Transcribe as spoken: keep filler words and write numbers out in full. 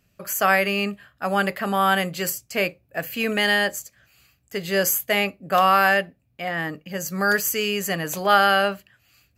Exciting. I wanted to come on and just take a few minutes to just thank God and His mercies and His love